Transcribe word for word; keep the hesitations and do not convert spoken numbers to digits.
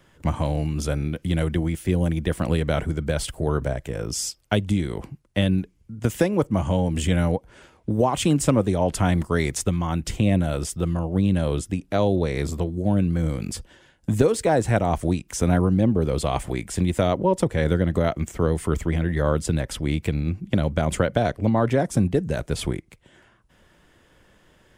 Mahomes, and, you know, do we feel any differently about who the best quarterback is? I do. And the thing with Mahomes, you know, watching some of the all-time greats, the Montanas, the Marinos, the Elways, the Warren Moons, those guys had off weeks, and I remember those off weeks, and you thought, well, it's okay. They're going to go out and throw for three hundred yards the next week and, you know, bounce right back. Lamar Jackson did that this week.